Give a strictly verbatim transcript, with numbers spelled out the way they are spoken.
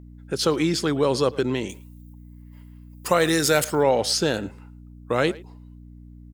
that so easily wells up in me. Pride is, after all, sin, right?